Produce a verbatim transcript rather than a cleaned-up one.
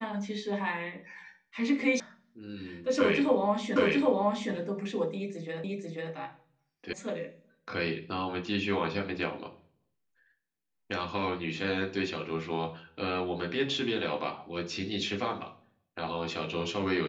样其实还还是可以，嗯，但是我最对，后往往选的，我最后往往选的都不是我第一直觉的第一直觉的答案对，策略。可以。那我们继续往下面讲吧。然后女生对小周说：“呃，我们边吃边聊吧，我请你吃饭吧。”然后小周稍微有